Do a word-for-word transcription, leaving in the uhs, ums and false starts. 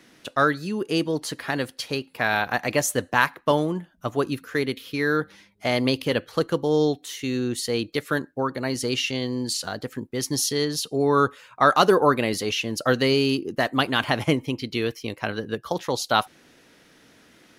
Are you able to kind of take, uh, I guess, the backbone of what you've created here and make it applicable to, say, different organizations, uh, different businesses, or are other organizations, are they that might not have anything to do with, you know, kind of the, the cultural stuff?